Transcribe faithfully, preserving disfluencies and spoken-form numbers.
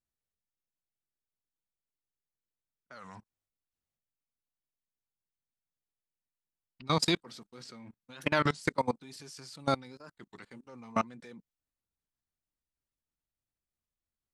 Claro. No, sí, por supuesto. Al final, este, como tú dices, es una anécdota que, por ejemplo, normalmente